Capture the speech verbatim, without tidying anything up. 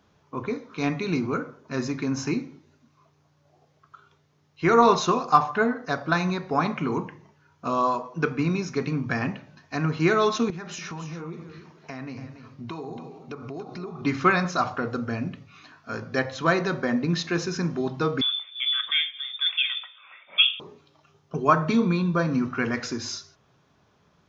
Okay, cantilever, as you can see. Here also, after applying a point load, uh, the beam is getting bent, and here also we have shown here with N A, though the both look different after the bend. Uh, that's why the bending stresses in both the beams. What do you mean by neutral axis?